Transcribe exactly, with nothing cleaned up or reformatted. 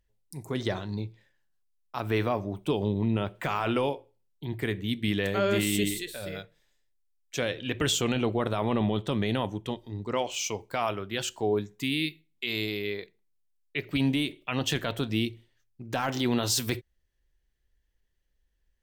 in quegli anni aveva avuto un calo incredibile uh, di sì, sì, sì. Eh, cioè le persone lo guardavano molto meno, ha avuto un grosso calo di ascolti e, e quindi hanno cercato di dargli una svecchiata